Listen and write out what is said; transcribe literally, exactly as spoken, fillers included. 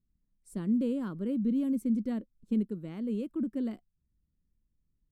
Sunday அவரே பிரியாணி செஞ்சிட்டார். எனக்கு வேலையே குடுக்கல.